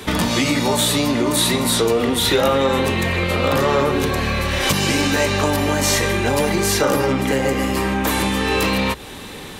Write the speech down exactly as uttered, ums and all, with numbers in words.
Vivo sin luz, sin solución. Dime cómo es el horizonte.